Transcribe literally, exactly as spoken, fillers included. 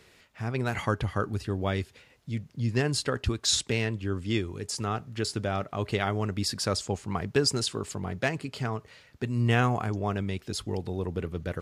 having that heart-to-heart with your wife, you you then start to expand your view. It's not just about, okay, I want to be successful for my business or for my bank account, but now I want to make this world a little bit of a better